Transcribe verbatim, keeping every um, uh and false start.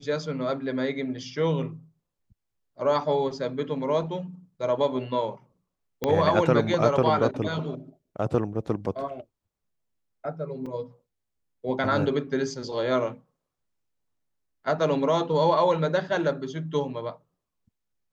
جاسو إنه قبل ما يجي من الشغل راحوا ثبتوا مراته ضربوها بالنار، وهو يعني أول ما جه قتلوا ضربوها على قتلوا مرات الب... دماغه. قتلوا مرات البطل. آه قتلوا مراته، هو كان عنده تمام. بنت لسه صغيرة. قتلوا مراته، وهو أول ما دخل لبسوه التهمة بقى.